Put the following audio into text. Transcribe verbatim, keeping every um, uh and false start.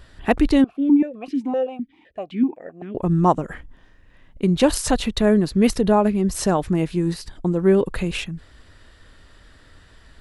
Happy to inform you, Missus Darling, that you are now a mother. In just such a tone as Mister Darling himself may have used on the real occasion.